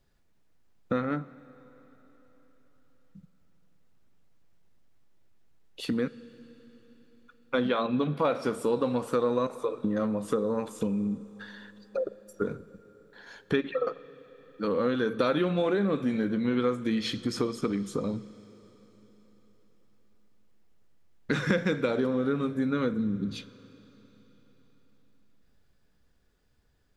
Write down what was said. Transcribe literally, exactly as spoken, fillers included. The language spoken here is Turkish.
Hı hı. Kimin? Ha, Yandım parçası. O da Mazhar Alanso'nun ya. Mazhar Alanso'nun. Peki öyle. Dario Moreno dinledin mi? Biraz değişik bir soru sorayım sana. Dario Moreno dinlemedim mi hiç?